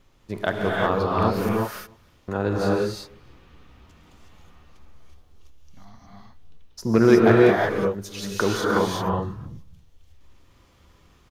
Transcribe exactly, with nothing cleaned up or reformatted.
Using ectoplasm. That is. It's literally ectoplasm. It's just ghost chromosome.